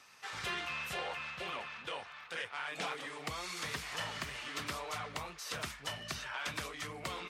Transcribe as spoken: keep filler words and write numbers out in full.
three, four, uno, dos, tres. I know you want me, you know I want ya. I know you want